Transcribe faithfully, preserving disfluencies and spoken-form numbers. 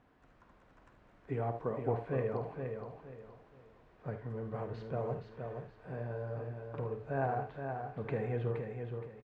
the opera Orfeo. If I can remember how to spell it. Uh, go to that. Okay, here's okay. Here's okay.